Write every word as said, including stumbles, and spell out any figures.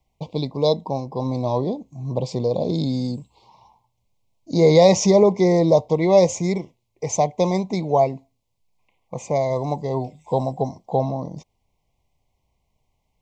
las películas con, con mi novia brasilera y, y ella decía lo que el actor iba a decir exactamente igual. O sea, como que, como, como, como,